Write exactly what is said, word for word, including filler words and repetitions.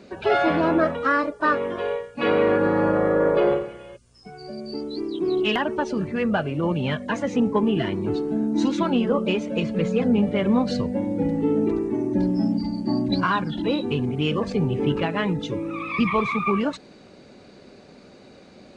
que se llama arpa. El arpa surgió en Babilonia hace cinco mil años. Su sonido es especialmente hermoso. Arpe en griego significa gancho, y por su curioso